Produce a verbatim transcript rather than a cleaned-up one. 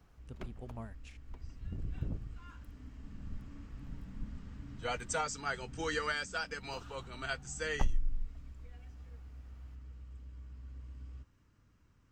The people march. Drop the top, somebody gonna pull your ass out that motherfucker. I'm gonna have to save you.